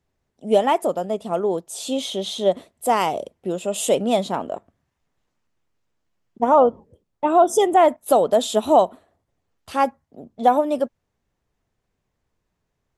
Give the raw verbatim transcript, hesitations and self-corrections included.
原来走的那条路其实是在比如说水面上的，然后然后现在走的时候，它然后那个